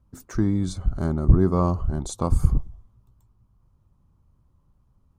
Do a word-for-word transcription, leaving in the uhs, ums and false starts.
with trees and a river and stuff.